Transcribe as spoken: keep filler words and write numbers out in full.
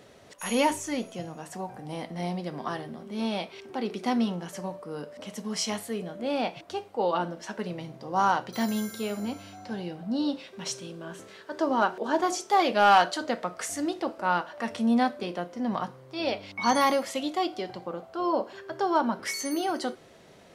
荒れやすいっていうのがすごくね悩みでもあるので、やっぱりビタミンがすごく欠乏しやすいので、結構あのサプリメントはビタミン系をね取るように、まあ、しています。あとはお肌自体がちょっとやっぱくすみとかが気になっていたっていうのもあって、お肌荒れを防ぎたいっていうところと、あとはまあくすみをちょっと